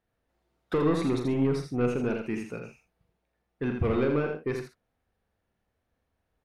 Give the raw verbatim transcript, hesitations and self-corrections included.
Todos los niños nacen artistas. El problema es